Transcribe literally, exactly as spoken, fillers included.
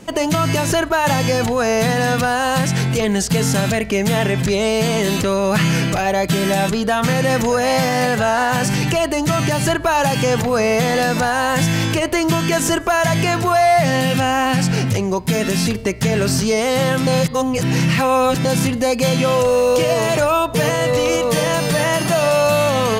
¿Qué tengo que hacer para que vuelvas? Tienes que saber que me arrepiento para que la vida me devuelvas. ¿Qué tengo que hacer para que vuelvas? ¿Qué tengo que hacer para que vuelvas? Tengo que decirte que lo siento, con decirte que yo quiero pedirte perdón